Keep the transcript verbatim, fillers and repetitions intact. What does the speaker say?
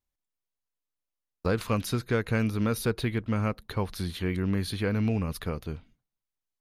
Seit Franziska kein Semesterticket mehr hat, kauft sie sich regelmäßig eine Monatskarte.